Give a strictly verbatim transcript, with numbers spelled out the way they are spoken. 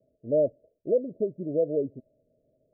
Now, let me take you to Revelation